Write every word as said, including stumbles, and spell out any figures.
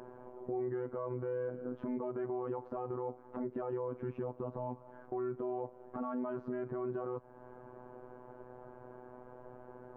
공교회 가운데 증거되고 역사하도록 함께하여 주시옵소서. 오늘도 하나님 말씀의 배운 자로